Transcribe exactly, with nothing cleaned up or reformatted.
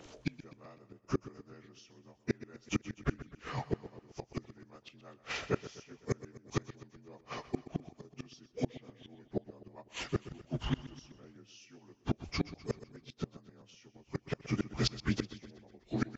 pyjama avec que la neige sur le nord et l'est du pays. On aura de fortes gelées matinales sur les régions du nord au cours de ces prochains jours et pour demain. Beaucoup plus de soleil sur le pourtour méditerranéen sur notre carte des précipitations. On en retrouve